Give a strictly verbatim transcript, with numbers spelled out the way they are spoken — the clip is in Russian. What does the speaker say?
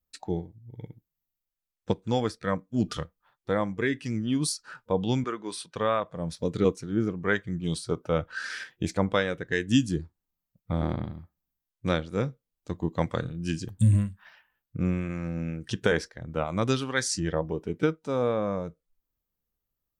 вот новость прям утро. Прям breaking news по Bloomberg с утра. Прям смотрел телевизор, breaking news. Это есть компания такая Didi. А, знаешь, да? Такую компанию Didi. Угу. М-м, китайская, да. Она даже в России работает. Это